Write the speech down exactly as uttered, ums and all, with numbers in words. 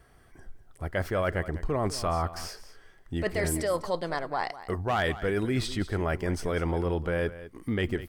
Like, I feel like I can put on socks. You but can, they're still cold no matter what. Right, but at least you can, like, insulate them a little bit, make it